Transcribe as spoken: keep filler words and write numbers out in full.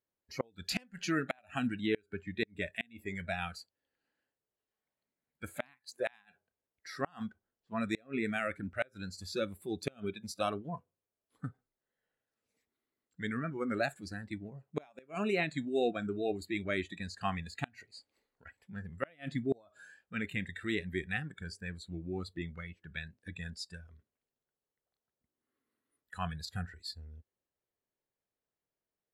controlled the temperature in about one hundred years, but you didn't get anything about the fact that Trump was one of the only American presidents to serve a full term who didn't start a war. I mean, remember when the left was anti-war? Well, they were only anti-war when the war was being waged against communist countries. Right? They were very anti-war when it came to Korea and Vietnam because there was wars being waged against um, communist countries.